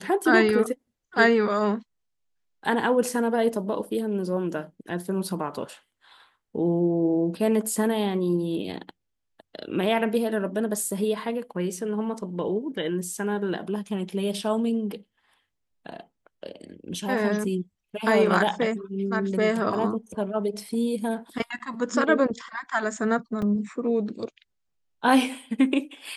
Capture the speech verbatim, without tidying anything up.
لحد بكرة ايوه تاني. ايوه اه. انا اول سنة بقى يطبقوا فيها النظام ده ألفين وسبعتاشر، وكانت سنة يعني ما يعلم بيها الا ربنا، بس هي حاجة كويسة ان هم طبقوه، لان السنة اللي قبلها كانت اللي هي شاومينج. مش عارفة آه، انتي فاكراها ايوه ولا لا؟ عارفاه. عارفاها الامتحانات اه. اتسربت فيها. هي كانت بتسرب امتحانات على سنتنا المفروض برضه. أي